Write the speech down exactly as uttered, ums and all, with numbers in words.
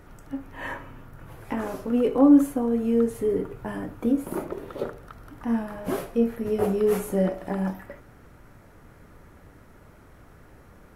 Uh, we also use uh, this uh, if you use uh,